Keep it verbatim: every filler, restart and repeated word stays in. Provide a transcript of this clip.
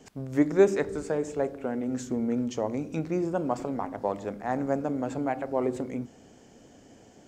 Vigorous exercise like running, swimming, jogging increases the muscle metabolism, and when the muscle metabolism in